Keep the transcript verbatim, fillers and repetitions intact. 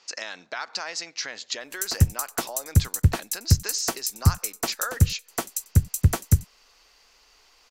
and baptizing transgenders and not calling them to repentance. This is not a church.